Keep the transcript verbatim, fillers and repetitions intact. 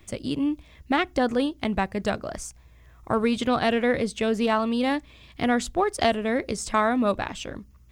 Eaton, Mac Dudley, and Becca Douglas. Our regional editor is Josie Alameda, and our sports editor is Tara Mobasher.